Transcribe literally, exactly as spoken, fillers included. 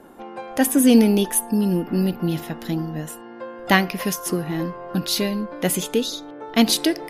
dass du sie in den nächsten Minuten mit mir verbringen wirst. Danke fürs Zuhören und schön, dass ich dich ein Stück